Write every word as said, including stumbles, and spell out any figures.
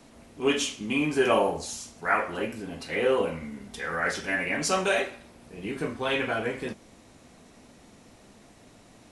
Which means it'll sprout legs and a tail and terrorize Japan again someday? And you complain about inconsistent